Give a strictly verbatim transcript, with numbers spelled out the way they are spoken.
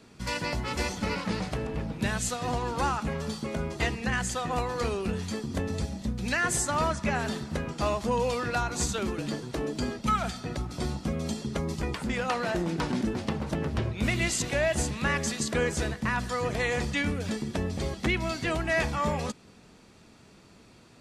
Nassau Rock and Nassau Road. Nassau's got a whole lot of soul. Uh, feel alright. Mini skirts, maxi skirts, and afro hairdo. People doing their own